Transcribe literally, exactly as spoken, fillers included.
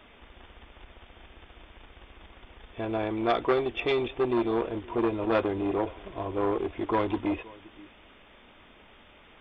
And I am not going to change the needle and put in a leather needle, although if you're going to be